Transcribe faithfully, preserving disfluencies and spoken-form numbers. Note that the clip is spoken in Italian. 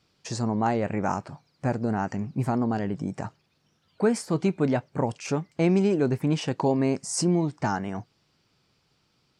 ci sono mai arrivato. Perdonatemi, mi fanno male le dita. Questo tipo di approccio Emily lo definisce come simultaneo.